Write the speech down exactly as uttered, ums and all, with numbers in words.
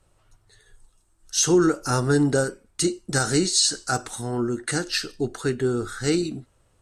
Saul Armendariz apprend le catch auprès de Ray